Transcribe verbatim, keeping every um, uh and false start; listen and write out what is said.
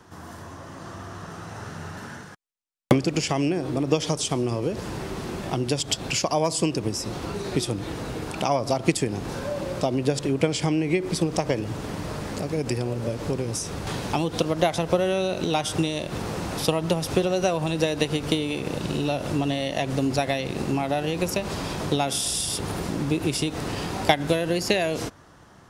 আমি তো একটু সামনে, মানে দশ হাত সামনে হবে, আমি জাস্ট আওয়াজ শুনতে পেয়েছি পিছনে, আওয়াজ আর কিছুই না। তো আমি জাস্ট ইউটার্নের সামনে গিয়ে পিছনে তাকাইলাম, তাকাই দেখি আমার বাইক পড়ে গেছে। আমি উত্তরপাড়ে আসার পরে লাশ নিয়ে সোহরাওয়ার্দী হসপিটালে যাই, ওখানে যাই দেখি কি মানে একদম জায়গায় মার্ডার হয়ে গেছে, লাশ ইসি কাঠগড়ায় রয়েছে।